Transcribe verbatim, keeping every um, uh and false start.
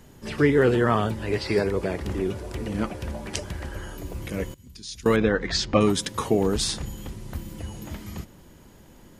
Three earlier on. I guess you got to go back and do. Yeah. Got to destroy their exposed cores.